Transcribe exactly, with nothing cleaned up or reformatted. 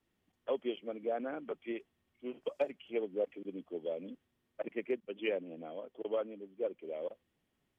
ئەو پێشمەرگانە بە پێ ئەرکی هێڵبزارکردنی کۆبانی ئەرکەکەت بەجیان هێناوە کۆبانی ڕزگار کراوە